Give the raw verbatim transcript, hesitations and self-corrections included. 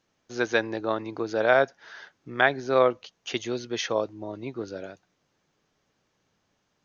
ز زندگانی گذرد، مگذار که جز به شادمانی گذرد.